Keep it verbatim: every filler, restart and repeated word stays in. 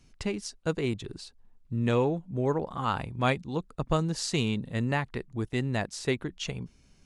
dictates of ages, no mortal eye might look upon the scene enacted within that sacred chamber.